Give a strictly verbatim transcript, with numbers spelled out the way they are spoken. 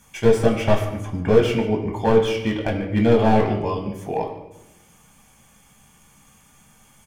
Schwesternschaften vom Deutschen Roten Kreuz steht eine Generaloberin vor.